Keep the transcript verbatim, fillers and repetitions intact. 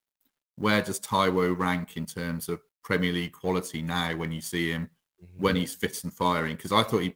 where does Taiwo rank in terms of Premier League quality now when you see him, mm-hmm. when he's fit and firing? Because I thought he